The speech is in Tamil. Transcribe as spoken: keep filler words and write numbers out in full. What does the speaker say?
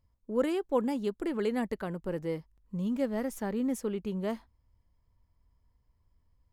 ஒரே பொண்ண எப்படி வெளிநாட்டுக்கு அனுப்புறது? நீங்க வேற சரின்னு சொல்லிட்டீங்க.